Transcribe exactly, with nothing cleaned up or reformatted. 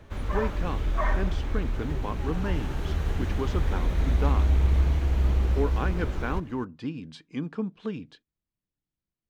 Wake up and strengthen what remains, which was about to die. For I have found your deeds incomplete.